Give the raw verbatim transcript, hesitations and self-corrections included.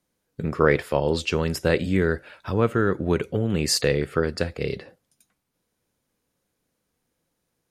Great Falls joins that year, however would only stay for a decade.